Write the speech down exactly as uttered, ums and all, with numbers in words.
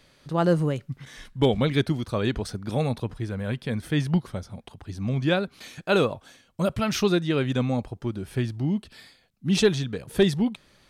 Je dois l'avouer. Bon, malgré tout, vous travaillez pour cette grande entreprise américaine, Facebook, enfin, c'est une entreprise mondiale. Alors, on a plein de choses à dire, évidemment, à propos de Facebook. Michel Gilbert, Facebook,